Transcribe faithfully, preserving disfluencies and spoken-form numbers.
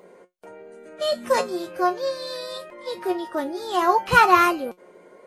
Nico, Nico, Ni. Nico, Nico, Ni é o caralho.